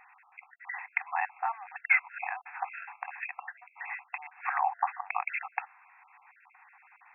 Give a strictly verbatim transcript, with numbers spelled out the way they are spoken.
gemeinsam mit Schulen von der Universität in Florence, Deutschland.